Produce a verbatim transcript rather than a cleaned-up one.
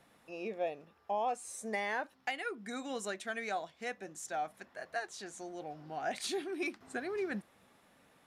even. Aw, snap. I know Google is like trying to be all hip and stuff, but that that's just a little much. I mean, does anyone even